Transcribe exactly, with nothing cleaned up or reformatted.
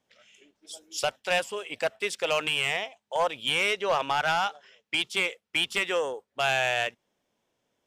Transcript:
सत्रह सौ इकतीस कॉलोनी है और ये जो हमारा पीछे पीछे जो